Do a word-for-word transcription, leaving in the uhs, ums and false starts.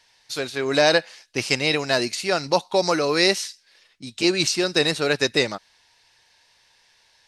el celular te genere una adicción. ¿Vos cómo lo ves y qué visión tenés sobre este tema?